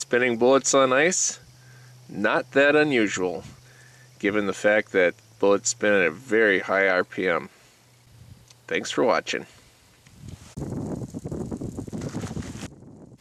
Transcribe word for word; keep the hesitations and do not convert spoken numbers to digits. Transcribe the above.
Spinning bullets on ice, not that unusual, given the fact that bullets spin at a very high R P M. Thanks for watching.